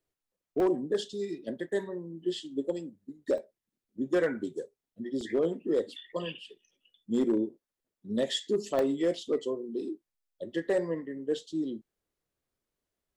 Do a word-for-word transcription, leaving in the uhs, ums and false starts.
whole industry, entertainment industry is becoming bigger, bigger and bigger, and it is going to exponential. Meeru next five years lo chudandi, entertainment industry will